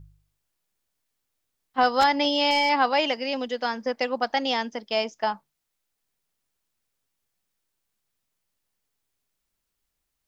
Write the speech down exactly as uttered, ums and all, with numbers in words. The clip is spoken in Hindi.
हवा नहीं है, हवा ही लग रही है मुझे तो आंसर। तेरे को पता नहीं आंसर क्या है इसका?